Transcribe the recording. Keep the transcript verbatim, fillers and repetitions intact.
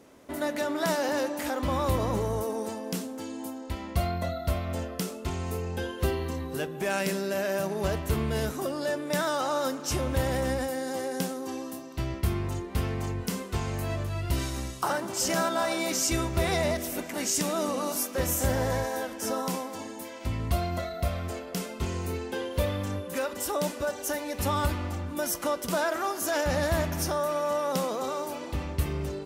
ነገም ለከርሞ ልቤ አይለወጥም ሁሌም ያንቺው ነው አንቺ ያላየሽው ቤት ፍቅርሽ ውስጥ ተሰርቶ ገብቶበት ተኝቷል መስኮት በሩን ዘግቶ